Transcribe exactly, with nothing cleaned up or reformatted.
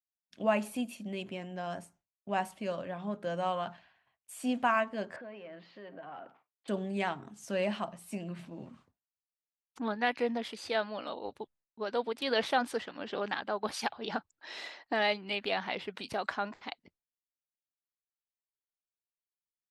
Y City 那边的 Westfield，然后得到了七八个科研室的中样，所以好幸福。哦，那真的是羡慕了，我不我都不记得上次什么时候拿到过小样，看来你那边还是比较慷慨的。